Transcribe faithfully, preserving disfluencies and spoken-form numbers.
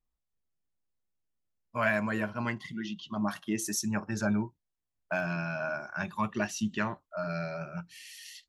Ouais, moi, il y a vraiment une trilogie qui m'a marqué, c'est Seigneur des Anneaux. Euh, un grand classique, hein. Euh,